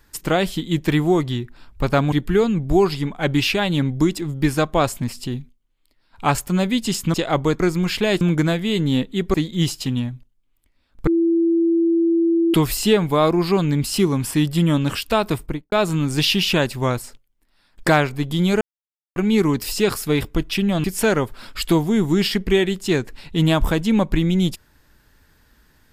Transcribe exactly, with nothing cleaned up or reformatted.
страхи и тревоги, потому укреплен Божьим обещанием быть в безопасности. Остановитесь на об этом, размышляйте мгновение и по этой истине. То всем вооруженным силам Соединенных Штатов приказано защищать вас. Каждый генерал информирует всех своих подчиненных офицеров, что вы высший приоритет и необходимо применить